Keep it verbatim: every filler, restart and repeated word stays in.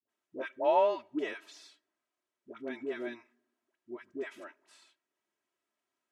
that all gifts have been given with difference.